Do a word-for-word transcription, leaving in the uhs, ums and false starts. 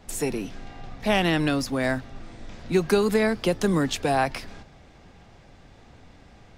City. Panam knows where. You'll go there, get the merch back.